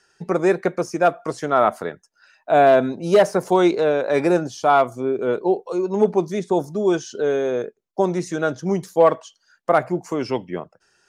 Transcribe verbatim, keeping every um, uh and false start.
perder capacidade de pressionar à frente. Um, e essa foi uh, a grande chave. Uh, no meu ponto de vista, houve duas uh, condicionantes muito fortes para aquilo que foi o jogo de ontem.